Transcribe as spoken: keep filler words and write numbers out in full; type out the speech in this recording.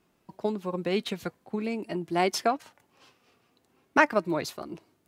balkon voor een beetje verkoeling en blijdschap. Maak er wat moois van.